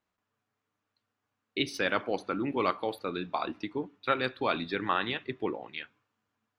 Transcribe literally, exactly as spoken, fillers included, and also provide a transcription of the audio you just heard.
Essa era posta lungo la costa del Baltico tra le attuali Germania e Polonia.